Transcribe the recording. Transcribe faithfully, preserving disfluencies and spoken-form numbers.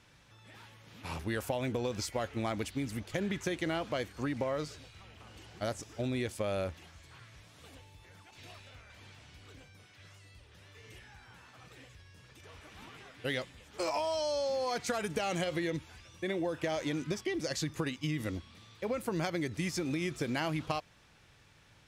We are falling below the sparking line, which means we can be taken out by three bars. That's only if uh there you go. Oh, I tried to down heavy him. Didn't work out. And this game's actually pretty even. It went from having a decent lead to now he popped.